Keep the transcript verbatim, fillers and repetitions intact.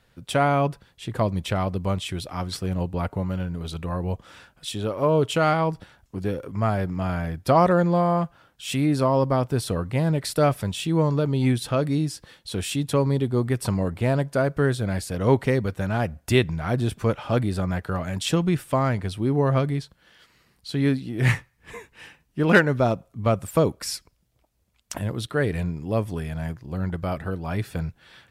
the child. She called me child a bunch. She was obviously an old black woman, and it was adorable. She's like, oh, child, with the, my my daughter-in-law, she's all about this organic stuff, and she won't let me use Huggies. So she told me to go get some organic diapers, and I said, okay, but then I didn't. I just put Huggies on that girl, and she'll be fine because we wore Huggies. So you you, you learn about, about the folks, and it was great and lovely, and I learned about her life, and